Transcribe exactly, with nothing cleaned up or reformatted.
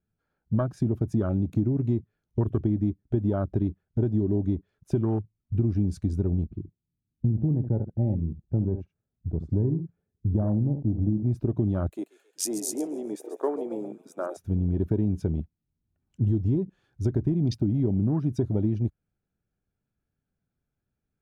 Maksilofacialni kirurgi, ortopedi, pediatri, radiologi, celo družinski zdravniki. In to ne kar eni, temveč doslej javno ugledni strokovnjaki z izjemnimi strokovnimi in znanstvenimi referencami. Ljudje, za katerimi stojijo množice hvaležnih